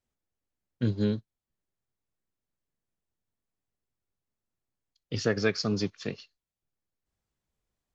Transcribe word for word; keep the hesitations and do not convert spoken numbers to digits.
Mhm. Ich sag sechsundsiebzig.